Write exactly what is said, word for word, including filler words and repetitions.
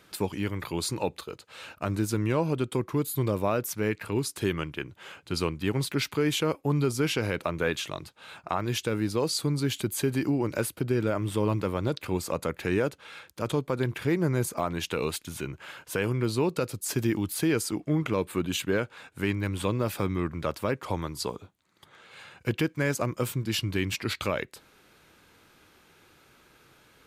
Woch ihren großen Auftritt. An diesem Jahr hatte dort kurz nun der Wahl zwei große Themen gehen. Die Sondierungsgespräche und die Sicherheit an Deutschland. Ähnlich der wie sonst haben sich die C D U und S P D am Saarland aber nicht groß attackiert. Das hat bei den Tränen ist ähnlich der ausgesehen. Sie haben gesagt, dass die C D U C S U unglaubwürdig wäre, wegen dem Sondervermögen das weit kommen soll. Es gibt nächst am öffentlichen Dienst Streit.